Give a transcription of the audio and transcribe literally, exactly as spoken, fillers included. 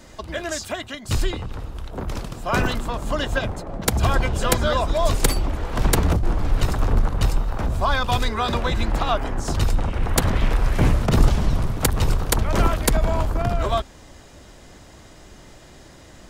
Enemy taking C! Firing for full effect. Target zone locked. Lost. Firebombing run awaiting targets.